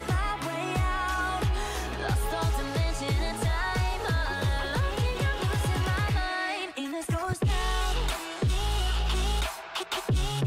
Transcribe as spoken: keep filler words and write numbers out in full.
my way out. Lost all dimension and time, all alone. Think I'm losing my mind in this ghost town.